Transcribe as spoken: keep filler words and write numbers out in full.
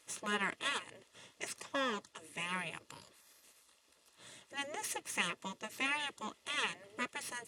this letter n, is called a variable. And in this example, the variable n represents